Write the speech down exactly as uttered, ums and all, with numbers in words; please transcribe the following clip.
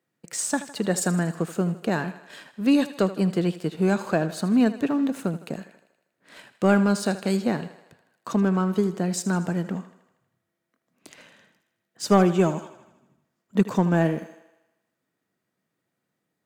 exakt hur dessa människor funkar, vet dock inte riktigt hur jag själv som medberoende funkar. Bör man söka hjälp? Kommer man vidare snabbare då? Svar ja. Du kommer